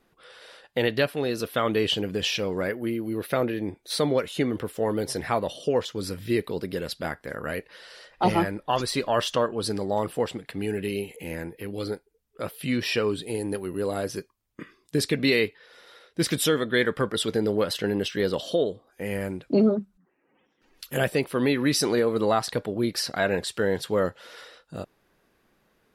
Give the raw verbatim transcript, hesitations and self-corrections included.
And it definitely is a foundation of this show, right? We we were founded in somewhat human performance and how the horse was a vehicle to get us back there, right? Uh-huh. And obviously our start was in the law enforcement community, and it wasn't a few shows in that we realized that this could be a this could serve a greater purpose within the Western industry as a whole. And mm-hmm. and I think for me recently, over the last couple of weeks, I had an experience where